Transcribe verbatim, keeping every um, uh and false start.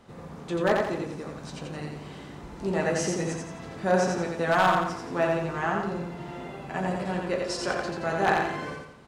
directly with the orchestra. They, you know, they see this person with their arms waving around, and, and they kind of get distracted by that.